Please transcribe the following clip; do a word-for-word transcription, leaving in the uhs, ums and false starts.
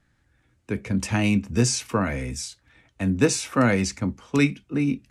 that contained this phrase, and this phrase completely